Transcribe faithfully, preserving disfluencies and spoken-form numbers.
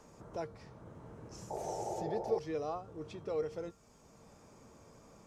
tak si vytvořila určitou referenci.